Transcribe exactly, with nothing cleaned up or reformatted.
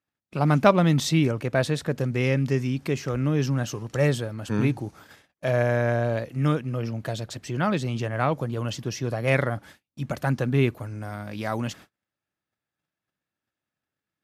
Lamentablement sí, el que passa és que també hem de dir que això no és una sorpresa, m'explico. Mm. Eh, no, no és un cas excepcional, és en general, quan hi ha una situació de guerra i, per tant, també quan eh, hi ha una...